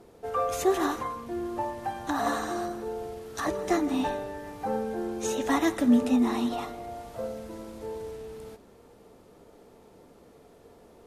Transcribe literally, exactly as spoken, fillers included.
空、ああ、あったね。しばらく見てないや。